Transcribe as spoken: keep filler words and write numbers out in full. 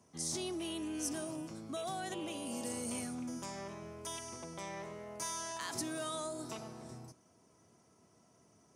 She means no more than me to him. After all,